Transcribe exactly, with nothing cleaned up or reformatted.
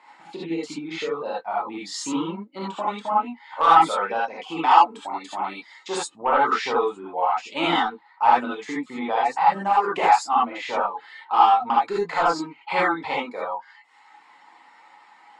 to be a T V show that uh, we've seen in twenty twenty, or I'm sorry, that, that came out in twenty twenty, just whatever shows we watch. And I have another treat for you guys. I have another guest on my show, uh, my good cousin, Harry Panko.